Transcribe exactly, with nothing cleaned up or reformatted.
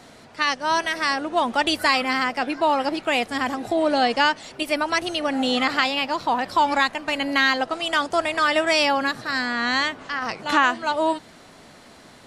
ค่ะก็นะคะลูกโป่งก็ดีใจนะคะกับพี่โบแล้วก็พี่เกรซนะคะทั้งคู่เลยก็ดีใจมากๆที่มีวันนี้นะคะยังไงก็ขอให้ครองรักกันไปนานๆแล้วก็มีน้องตัวน้อยๆเร็วๆนะคะอ่ะค่ะเราอุ้ม